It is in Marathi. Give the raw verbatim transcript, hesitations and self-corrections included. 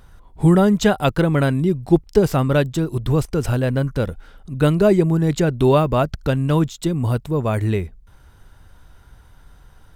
हुणांच्या आक्रमणांनी गुप्त साम्राज्य उद्ध्वस्त झाल्यानंतर गंगा यमुनेच्या दोआबात कन्नौजचे महत्त्व वाढले.